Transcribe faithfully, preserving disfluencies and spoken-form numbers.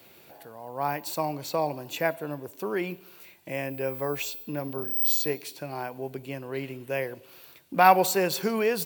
All right, Song of Solomon, chapter number three and uh, verse number six tonight. We'll begin reading there. The Bible says, "Who is